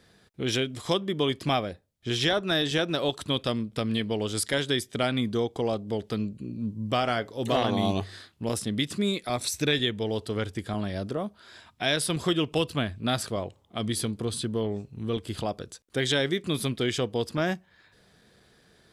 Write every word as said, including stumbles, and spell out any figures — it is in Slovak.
že chodby boli tmavé. Že žiadne, žiadne okno tam, tam nebolo, že z každej strany dookola bol ten barák obalený vlastne bytmi a v strede bolo to vertikálne jadro. A ja som chodil po tme na schvál, aby som proste bol veľký chlapec. Takže aj vypnúť som to išiel po tme.